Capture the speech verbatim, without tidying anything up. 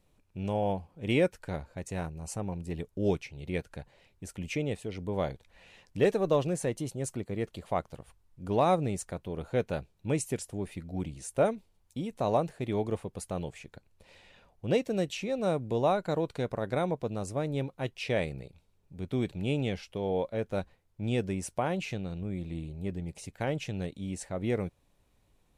Но редко, хотя на самом деле очень редко, исключения все же бывают. Для этого должны сойтись несколько редких факторов, главный из которых это мастерство фигуриста и талант хореографа-постановщика. У Нейтана Чена была короткая программа под названием «Отчаянный». Бытует мнение, что это недоиспанщина, ну или недомексиканщина, и с Хавьером